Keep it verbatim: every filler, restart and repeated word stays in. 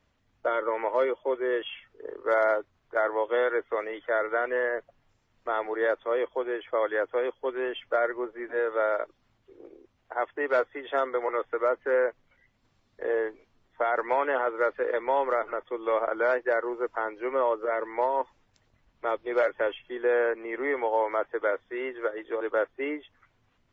برنامه‌های خودش و در واقع رسانه‌ای کردن مأموریت‌های خودش، فعالیت‌های خودش برگزیده و هفته بسیج هم به مناسبت فرمان حضرت امام رحمت الله علیه در روز پنجم آذر ماه مبنی بر تشکیل نیروی مقاومت بسیج و ایجاد بسیج